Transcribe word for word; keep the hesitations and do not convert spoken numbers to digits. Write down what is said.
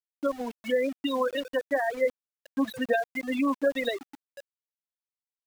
wuxuu muujiyey intii uu xilka ka hayay dugsigaasi miyuu gabilay